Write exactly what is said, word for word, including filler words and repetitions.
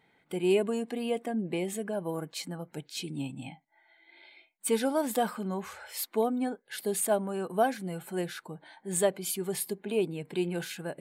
требуя при этом безоговорочного подчинения. Тяжело вздохнув, вспомнил, что самую важную флешку с записью выступления, принесшего